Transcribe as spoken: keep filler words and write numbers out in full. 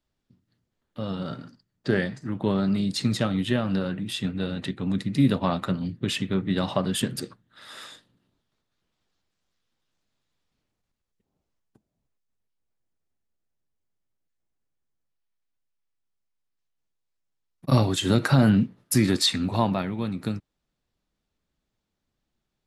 呃，对，如果你倾向于这样的旅行的这个目的地的话，可能会是一个比较好的选择。啊，我觉得看自己的情况吧。如果你更